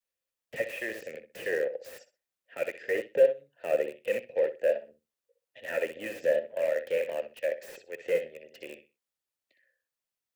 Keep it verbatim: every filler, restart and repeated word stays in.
textures and materials, how to create them, how to import them, and how to use them on our game objects within Unity.